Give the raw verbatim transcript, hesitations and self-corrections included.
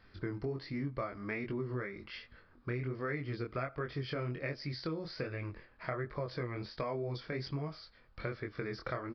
It's been brought to you by Made with Rage. Made with Rage is a black British owned Etsy store selling Harry Potter and Star Wars face masks, perfect for this current